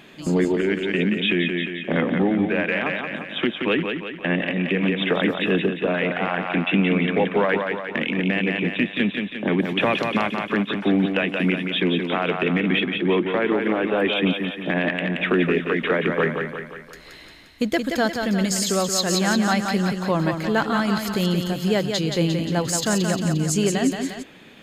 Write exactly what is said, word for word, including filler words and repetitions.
And we would urge them to uh, rule that out swiftly uh, and demonstrate uh, that they are continuing to operate uh, in a manner consistent uh, with the types of market principles they committed to as part of their membership of the World Trade Organisation uh, and through their free trade agreement. Id-Deputat Prim Ministru Awstraljan Michael McCormack laqa l-ftehim ta' vjaġġi bejn l-Awstralja u New Zealand